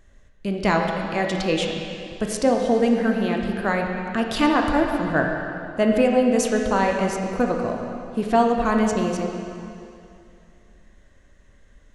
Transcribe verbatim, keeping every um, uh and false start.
In doubt and agitation, but still holding her hand, he cried, "I cannot part from her." Then, feeling this reply as equivocal, he fell upon his knees and